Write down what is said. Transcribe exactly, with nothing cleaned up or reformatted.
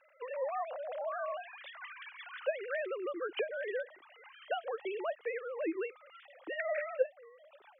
Random number generator. Not working in my favor lately.